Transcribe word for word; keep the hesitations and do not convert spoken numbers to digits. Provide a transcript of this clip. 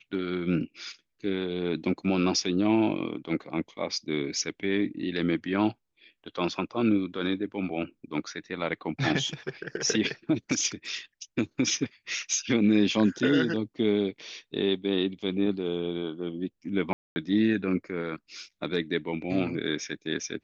de, que donc mon enseignant, euh, donc en classe de C P, il aimait bien de temps en temps nous donner des bonbons. Donc c'était la récompense. Si, si, si si on est gentil, donc euh, eh ben, il venait le, le, le vendredi, donc euh, avec des bonbons, Mhm. et c'était c'était